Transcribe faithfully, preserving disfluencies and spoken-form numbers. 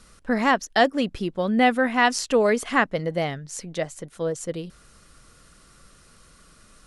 Perhaps ugly people never have stories happen to them, suggested Felicity.